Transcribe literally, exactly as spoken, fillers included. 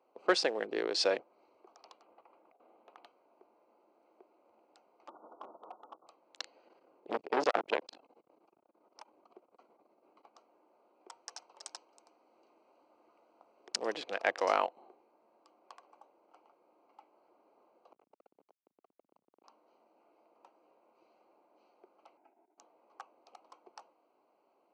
The first thing we're going to do is say if is object we're just going to echo out